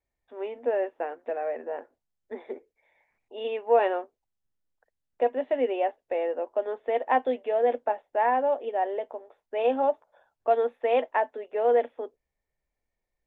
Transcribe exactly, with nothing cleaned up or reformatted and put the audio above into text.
Muy interesante, la verdad. Y bueno, ¿qué preferirías, Pedro? ¿Conocer a tu yo del pasado y darle consejos? ¿Conocer a tu yo del futuro?